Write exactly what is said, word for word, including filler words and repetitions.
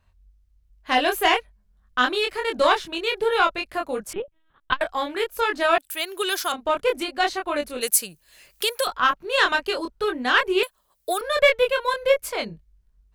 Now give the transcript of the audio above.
Hello sir! আমি এখানে দশ মিনিট ধরে অপেক্ষা করছি আর অমৃতসর যাওয়ার ট্রেনগুলো সম্পর্কে জিজ্ঞাসা করে চলেছি, কিন্তু আপনি আমাকে উত্তর না দিয়ে অন্যদের দিকে মন দিচ্ছেন।